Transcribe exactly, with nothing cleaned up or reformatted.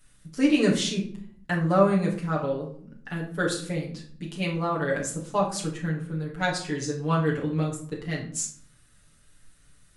Bleating of sheep and lowing of cattle, at first faint, became louder as the flocks returned from their pastures and wandered amongst the tents.